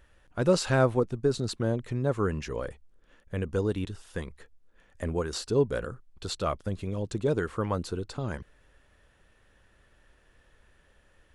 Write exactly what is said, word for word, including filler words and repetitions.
I thus have what the businessman can never enjoy, an ability to think, and what is still better, to stop thinking altogether for months at a time.